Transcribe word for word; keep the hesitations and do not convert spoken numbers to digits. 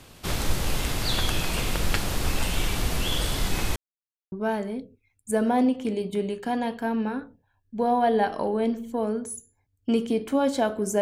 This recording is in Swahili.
Vale, zamani kilijulikana kama Bwawa la Owen Falls, ni kituo cha kuzalisha